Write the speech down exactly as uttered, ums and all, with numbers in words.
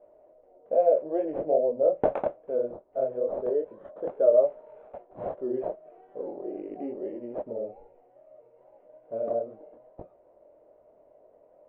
Uh, really small enough, because as you'll see, if you pick that up, screws are really, really small. Um,